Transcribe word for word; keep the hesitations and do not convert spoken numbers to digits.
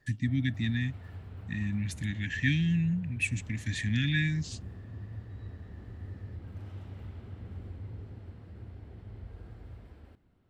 positivo que tiene eh, nuestra región, sus profesionales.